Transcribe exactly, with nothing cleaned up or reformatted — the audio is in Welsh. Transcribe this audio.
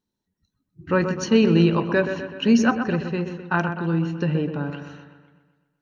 Roedd y teulu o gyff Rhys ap Gruffydd, Arglwydd Deheubarth.